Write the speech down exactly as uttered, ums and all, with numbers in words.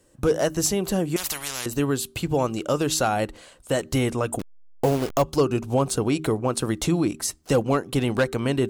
But at the same time, you have to realize there was people on the other side that did like only uploaded once a week or once every two weeks that weren't getting recommended